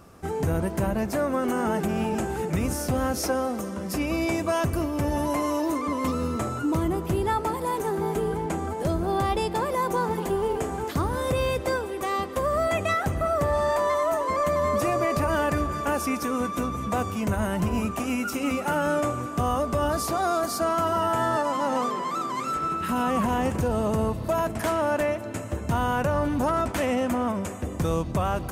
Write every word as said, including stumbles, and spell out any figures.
दरकार जमा नाही निश्वास जीवाकू मन थिला मला नारी तो आडे गला बही थारे तू डाकू डाकू जेबे ठारू आसीचु तू बाकी नाही किछि आउ अबशोष हाय हाय तो पाखरे आरंभ प्रेम तो पाख